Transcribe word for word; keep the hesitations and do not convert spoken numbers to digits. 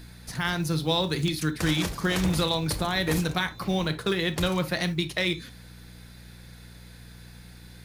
hands as well that he's retrieved. Crims alongside in the back corner cleared. Nowhere for M B K.